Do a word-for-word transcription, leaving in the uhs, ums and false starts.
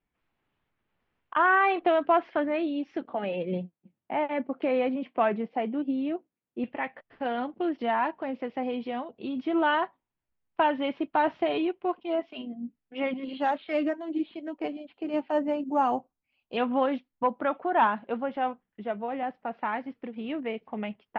Ah, então eu posso fazer isso com ele. É, porque aí a gente pode sair do Rio, ir para Campos já, conhecer essa região e de lá fazer esse passeio, porque assim, já, já chega no destino que a gente queria fazer igual. Eu vou, vou procurar, eu vou já, já vou olhar as passagens para o Rio, ver como é que